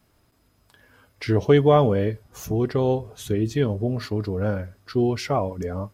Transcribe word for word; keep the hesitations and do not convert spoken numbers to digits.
指挥官为福州绥靖公署主任朱绍良。